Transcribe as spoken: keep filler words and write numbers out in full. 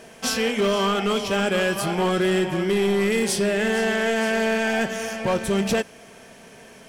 و نوکرت مرید میشه با تو که